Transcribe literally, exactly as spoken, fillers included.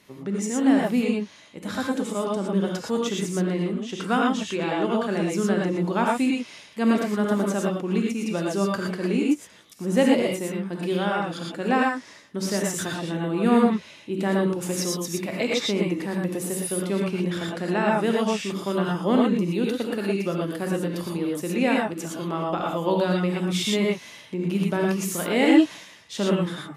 בניסיון להבין את אחת התופעות המרתקות של זמננו, שכבר משפיעה לא רק על האיזון הדמוגרפי, גם על תמונת המצב הפוליטית ועל זו הכלכלית, וזה בעצם הגירה וכלכלה, נושא השיחה שלנו היום. איתנו פרופסור צביקה אקשטיין, דיקן בית הספר טיומקין לכלכלה וראש מכון אהרון למדיניות כלכלית במרכז הבינתחומי הרצליה, וצריך לומר בעברו גם המשנה לנגיד בנק ישראל. שלום לך.